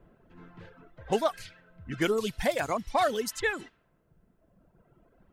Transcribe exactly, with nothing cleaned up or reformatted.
Hold up. You get early payout on parlays, too.